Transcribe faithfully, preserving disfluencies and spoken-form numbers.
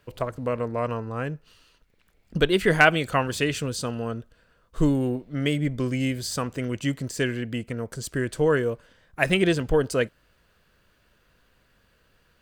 We'll talk about it a lot online. But if you're having a conversation with someone who maybe believes something which you consider to be, you know, conspiratorial, I think it is important to like